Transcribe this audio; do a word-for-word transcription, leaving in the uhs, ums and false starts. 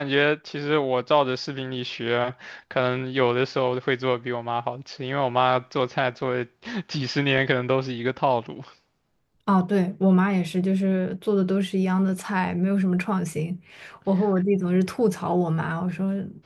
感觉其实我照着视频里学，可能有的时候会做得比我妈好吃，因为我妈做菜做了几十年，可能都是一个套路。哦，对，我妈也是，就是做的都是一样的菜，没有什么创新。我和我弟总是吐槽我妈，我说